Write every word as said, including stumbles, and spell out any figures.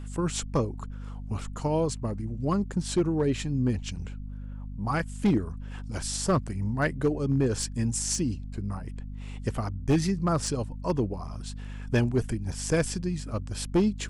first spoke was caused by the one consideration mentioned, my fear that something might go amiss in C tonight if I busied myself otherwise than with the necessities of the speech